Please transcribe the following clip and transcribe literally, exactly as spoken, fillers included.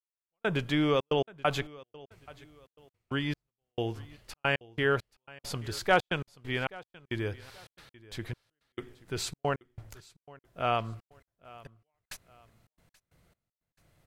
I wanted to do a little logic, a little reasonable time here, some discussion, some to, to contribute this morning. This morning. Um, um,